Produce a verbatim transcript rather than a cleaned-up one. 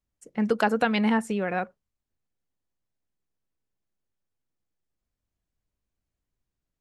En tu caso también es así, ¿verdad?